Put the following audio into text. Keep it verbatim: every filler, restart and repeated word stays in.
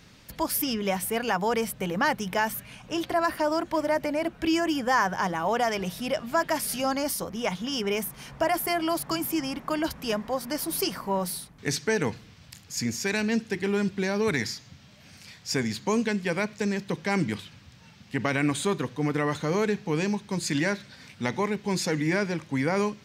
Es posible hacer labores telemáticas, el trabajador podrá tener prioridad a la hora de elegir vacaciones o días libres para hacerlos coincidir con los tiempos de sus hijos. Espero, sinceramente, que los empleadores se dispongan y adapten a estos cambios, que para nosotros como trabajadores podemos conciliar la corresponsabilidad del cuidado